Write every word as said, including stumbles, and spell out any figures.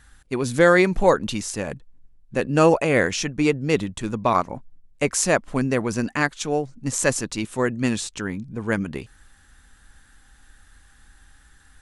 It was very important, he said, that no air should be admitted to the bottle, except when there was an actual necessity for administering the remedy.